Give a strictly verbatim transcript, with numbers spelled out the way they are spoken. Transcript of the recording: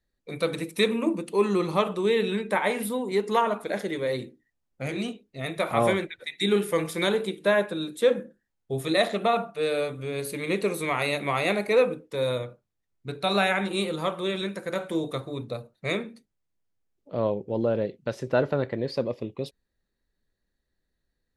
انت بتكتب له، بتقول له الهاردوير اللي انت عايزه يطلع لك في الاخر يبقى ايه. فاهمني؟ يعني انت حرفيا اه. انت بتدي له الفانكشناليتي بتاعه الشيب، وفي الاخر بقى بسيميليترز معينه كده بت بتطلع يعني ايه الهاردوير اللي انت كتبته ككود ده. فهمت؟ اه والله رايق. بس انت عارف انا كان نفسي ابقى في القسم